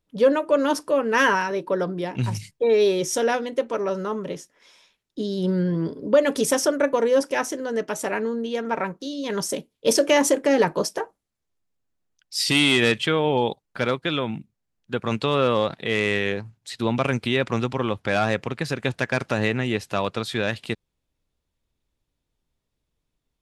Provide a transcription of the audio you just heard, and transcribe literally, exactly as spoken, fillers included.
Yo no conozco nada de Colombia, así que solamente por los nombres. Y mm, bueno, quizás son recorridos que hacen donde pasarán un día en Barranquilla, no sé. ¿Eso queda cerca de la costa? Sí, de hecho, creo que lo de pronto, eh, si tú vas a Barranquilla, de pronto por el hospedaje, porque cerca está Cartagena y está otras ciudades que